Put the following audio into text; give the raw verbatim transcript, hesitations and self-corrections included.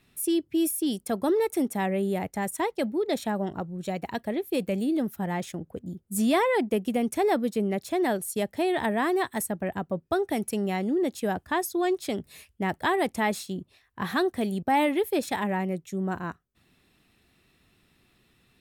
C P C ta gwamnatin tarayya ta sake buɗe shagon Abuja da aka rufe dalilin farashin kuɗi. Ziyarar da gidan talabijin na Channels ya kai a ranar Asabar a babban kantin ya nuna cewa kasuwancin na ƙara tashi a hankali bayan rufe shi a ranar Juma'a.